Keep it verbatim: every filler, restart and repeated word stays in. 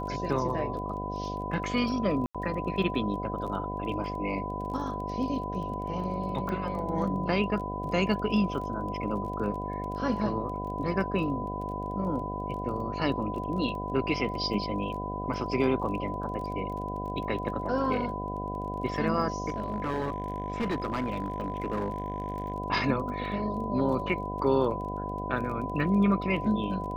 学生時代とか。学生時代にいっかいだけフィリピンに行ったことがありますね。あ、フィリピン。へー。僕、あの、大学、大学院卒なんですけど、僕、はいはい。えっと、大学院の、えっと、最後の時に、同級生たちと一緒に、まあ、卒業旅行みたいな形で一回行ったことあって、で、それは、えっと、セブとマニラに行ったんですけど、あの、もう結構、あの、何にも決めずに、